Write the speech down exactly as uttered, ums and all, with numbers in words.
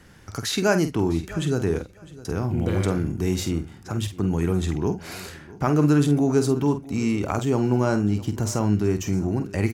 각 시간이 또 표시가 되어 있어요. 뭐 네. 오전 네 시 삼십 분 뭐 이런 식으로. 방금 들으신 곡에서도 이 아주 영롱한 이 기타 사운드의 주인공은 에릭